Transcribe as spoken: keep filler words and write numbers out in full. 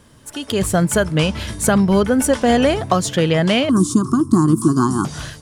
के संसद में संबोधन से पहले ऑस्ट्रेलिया ने रशिया पर टैरिफ लगाया।